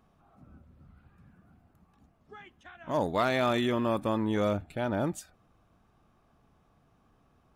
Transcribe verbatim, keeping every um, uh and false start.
Oh, why are you not on your cannons?